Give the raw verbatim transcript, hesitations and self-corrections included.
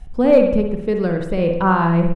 Plague take the fiddler, say I.